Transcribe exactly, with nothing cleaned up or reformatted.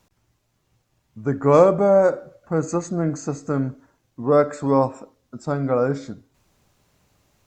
The Grober positioning system works with triangulation.